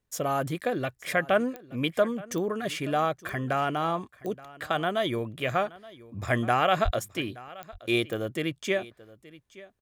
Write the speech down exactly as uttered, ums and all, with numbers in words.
स्राधिकलक्षटन् मितं चूर्णशिलाखण्डानाम् उत्खननयोग्यः भण्डारः अस्ति, एतदतिरिच्य